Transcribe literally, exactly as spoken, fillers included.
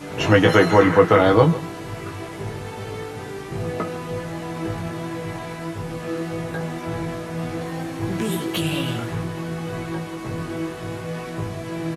Έχουμε και το υπόλοιπο τώρα εδώ.